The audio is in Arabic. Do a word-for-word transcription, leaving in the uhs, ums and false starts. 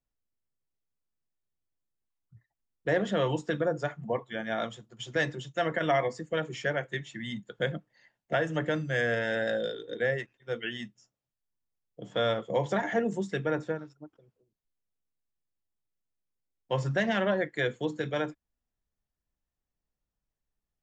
لا يا باشا، وسط البلد زحمه برضه يعني، مش مش هتلاقي، انت مش هتلاقي مكان لا على الرصيف ولا في الشارع تمشي بيه، انت فاهم. انت عايز مكان آه، رايق كده بعيد. ف- فهو بصراحه حلو في وسط البلد فعلا زي ما انت بتقول. هو صدقني على رايك في وسط البلد